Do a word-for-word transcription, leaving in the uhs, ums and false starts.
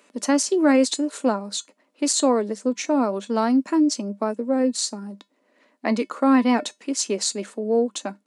But as he raised the flask, he saw a little child lying panting by the roadside, and it cried out piteously for water.